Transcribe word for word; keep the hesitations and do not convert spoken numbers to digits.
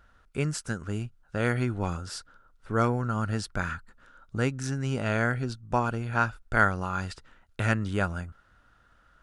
Instantly there he was, thrown on his back, legs in the air, his body half paralyzed, and yelling.